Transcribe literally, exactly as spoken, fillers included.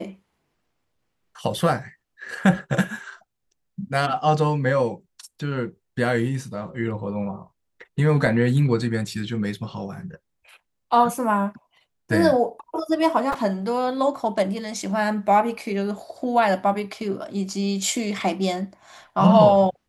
好帅。那澳洲没有就是比较有意思的娱乐活动吗？因为我感觉英国这边其实就没什么好玩的。哦，是吗？就是对，我澳洲这边好像很多 local 本地人喜欢 barbecue，就是户外的 barbecue，以及去海边。然哦，后